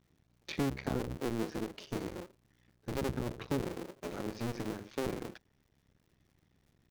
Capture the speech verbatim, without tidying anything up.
two carrot balls in a queue. They didn't have a clue that I was using their food.